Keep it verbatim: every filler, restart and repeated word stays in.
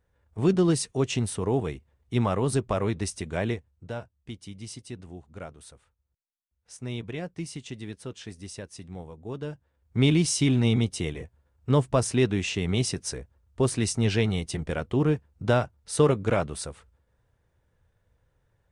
выдалась очень суровой, и морозы порой достигали до пятидесяти двух градусов. С ноября тысяча девятьсот шестьдесят седьмого года мели сильные метели, но в последующие месяцы, после снижения температуры до сорока градусов,